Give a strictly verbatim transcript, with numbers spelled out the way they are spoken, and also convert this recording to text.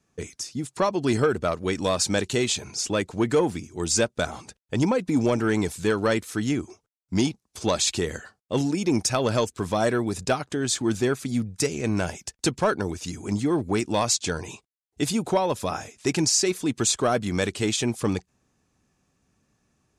You've probably heard about weight loss medications like Wegovy or Zepbound, and you might be wondering if they're right for you. Meet PlushCare, a leading telehealth provider with doctors who are there for you day and night to partner with you in your weight loss journey. If you qualify, they can safely prescribe you medication from the